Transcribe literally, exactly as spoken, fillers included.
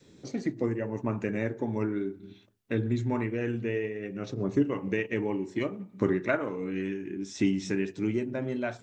No sé si podríamos mantener como el, el mismo nivel de, no sé cómo decirlo, de evolución, porque claro, eh, si se destruyen también las